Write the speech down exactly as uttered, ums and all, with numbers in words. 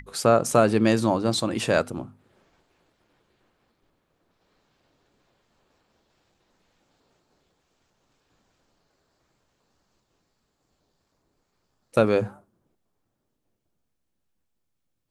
Yoksa sadece mezun olacaksın sonra iş hayatı mı? Tabii.